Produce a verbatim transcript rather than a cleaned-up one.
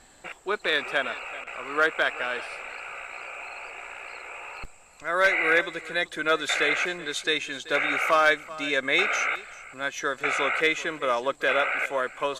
whip antenna. I'll be right back, guys. Alright, we're able to connect to another station. This station is W five D M H. I'm not sure of his location, but I'll look that up before I post